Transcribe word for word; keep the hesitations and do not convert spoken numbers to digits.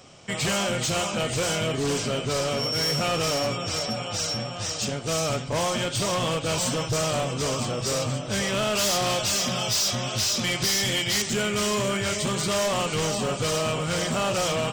چند روز دم ای حرم چقدر پای تو دست و پهلو زدم ای حرم میبینی جلوی تو زانو زدم ای حرم